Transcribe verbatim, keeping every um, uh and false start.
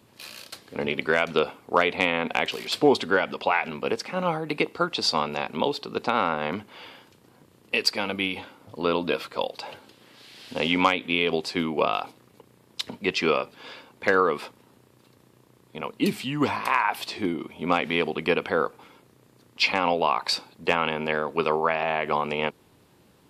Gonna need to grab the right hand. Actually, you're supposed to grab the platinum, but it's kind of hard to get purchase on that. Most of the time, it's gonna be a little difficult. Now, you might be able to uh, get you a pair of, you know, if you have to, you might be able to get a pair of channel locks down in there with a rag on the end.